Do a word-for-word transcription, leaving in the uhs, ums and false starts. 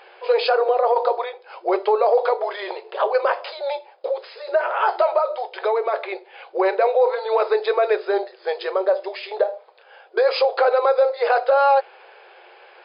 Nshari mara ho kaburini wetola ho kaburini gawe makini kutsina hata mbaduti gawe makini wenda ngovi miwaze njema nezembi zenjema ngazidushinda besho kana madhambi hata